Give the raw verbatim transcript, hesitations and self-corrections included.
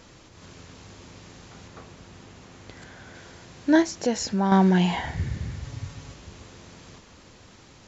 настя с мамой